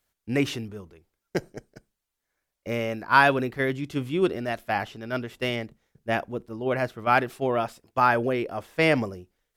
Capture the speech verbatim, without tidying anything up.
nation building. And I would encourage you to view it in that fashion and understand that what the Lord has provided for us by way of family